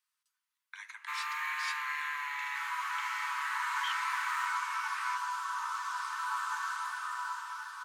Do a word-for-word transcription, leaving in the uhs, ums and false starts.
La capacité